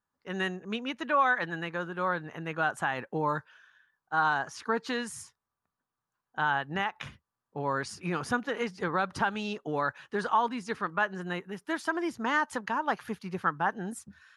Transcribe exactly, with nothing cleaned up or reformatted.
and then meet me at the door, and then they go to the door and, and they go outside. Or uh, scritches, uh, neck, or, you know, something is a rub tummy, or there's all these different buttons. And they, there's some of these mats have got like fifty different buttons.